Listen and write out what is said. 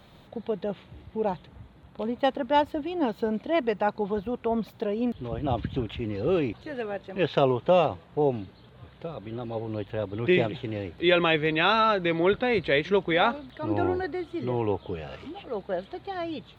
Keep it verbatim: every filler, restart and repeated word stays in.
cupă de furat. Poliția trebuia să vină, să întrebe dacă au văzut om străin. Noi n-am știut cine îi. Ce să facem? Ne saluta, om. Da, bine, n-am avut noi treabă, nu știam cine îi. El mai venea de mult aici? Aici locuia? Cam nu, de o lună de zile. Nu locuia aici. Nu locuia, stătea aici.